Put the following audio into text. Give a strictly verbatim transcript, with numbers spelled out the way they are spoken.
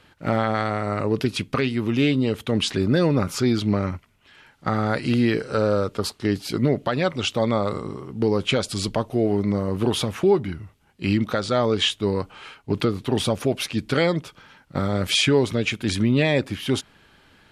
вот эти проявления, в том числе и неонацизма, и, так сказать, ну, понятно, что она была часто запакована в русофобию, и им казалось, что вот этот русофобский тренд все, значит, изменяет, и все.